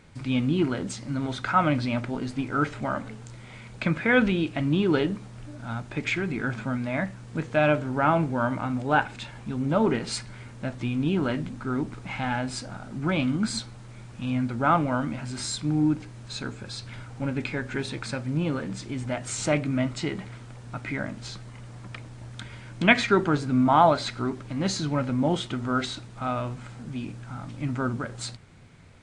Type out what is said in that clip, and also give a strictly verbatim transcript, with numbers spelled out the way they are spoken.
the annelids, and the most common example is the earthworm. Compare the annelid uh, picture, the earthworm there, with that of the roundworm on the left. You'll notice that the annelid group has uh, rings, and the roundworm has a smooth surface. One of the characteristics of annelids is that segmented appearance. The next group is the mollusk group, and this is one of the most diverse of the um, invertebrates.